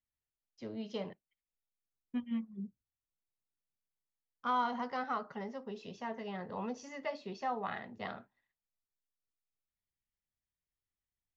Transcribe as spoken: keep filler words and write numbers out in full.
就遇见了。嗯。哦，他刚好可能是回学校这个样子。我们其实在学校玩这样。